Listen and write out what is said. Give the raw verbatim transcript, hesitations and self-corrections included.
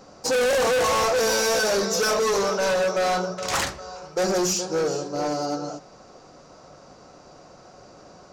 ای جوون من، بهشت من.